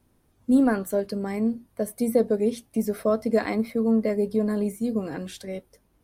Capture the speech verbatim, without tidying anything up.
Niemand sollte meinen, dass dieser Bericht die sofortige Einführung der Regionalisierung anstrebt.